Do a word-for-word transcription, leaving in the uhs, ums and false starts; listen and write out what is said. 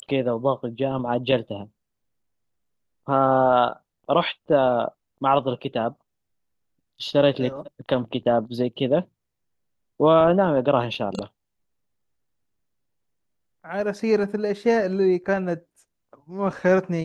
كذا وضغط الجامعة أجلتها. فرحت آه، معرض الكتاب، اشتريت لي ايوه. كم كتاب زي كذا، ونعم أقراها إن شاء الله. على سيرة الاشياء اللي كانت مؤخرتني